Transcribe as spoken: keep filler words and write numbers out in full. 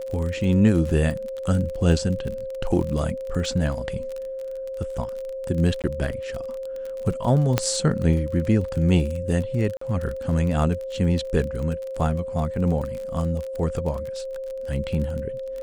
for she knew that unpleasant and toad-like personality. The thought that Mister Bagshaw would almost certainly reveal to me that he had caught her coming out of Jimmy's bedroom at five o'clock in the morning on the fourth of August, nineteen hundred,